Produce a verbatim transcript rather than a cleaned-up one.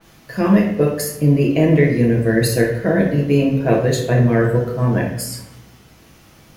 Comic books in the Ender universe are currently being published by Marvel Comics.